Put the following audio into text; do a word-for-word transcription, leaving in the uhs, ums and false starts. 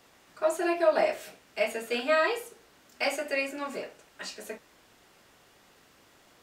Qual será que eu levo? Essa é cem reais, essa é três reais e noventa centavos. Acho que essa